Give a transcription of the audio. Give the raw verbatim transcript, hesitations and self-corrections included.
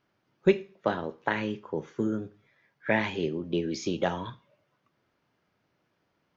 Huých vào tay của Phương ra hiệu điều gì đó